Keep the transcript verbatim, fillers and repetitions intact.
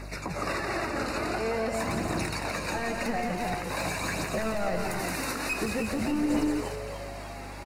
Okay. Alright.